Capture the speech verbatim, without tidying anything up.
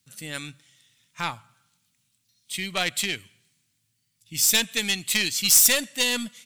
him. How? Two by two. He sent them in twos. He sent them